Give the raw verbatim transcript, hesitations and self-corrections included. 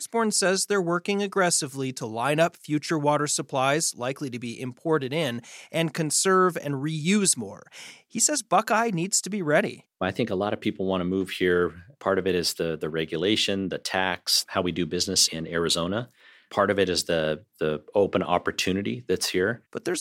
Osborne says they're working aggressively to line up future water supplies likely to be imported in and conserve and reuse more. He says Buckeye needs to be ready. I think a lot of people want to move here. Part of it is the the regulation, the tax, how we do business in Arizona. Part of it is the the open opportunity that's here. But there's